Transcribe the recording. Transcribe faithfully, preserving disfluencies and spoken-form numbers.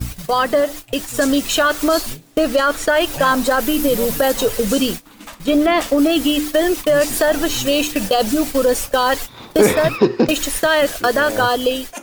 border ਇੱਕ ਸਮੀਖਿਆਤਮਕ ਤੇ ਵਿਆਵਸਾਇਕ ਕਾਮਯਾਬੀ ਦੇ रूप च उभरी, जिन्नै उनेंगी फिल्म फेयर सर्वश्रेष्ठ डेब्यू पुरस्कार ते सर्वश्रेष्ठ सहायक अदाकार लेई